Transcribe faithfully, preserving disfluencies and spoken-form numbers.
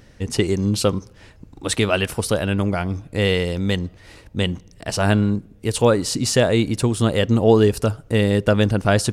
til enden, som måske var lidt frustrerende nogle gange. Øh, men, men altså han, jeg tror især i, i to tusind og atten, året efter, øh, der vendte han faktisk